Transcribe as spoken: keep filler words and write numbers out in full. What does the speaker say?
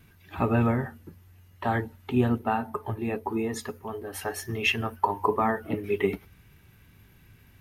However, Tardielbach only acquiesced upon the assassination of Concobar in Meday.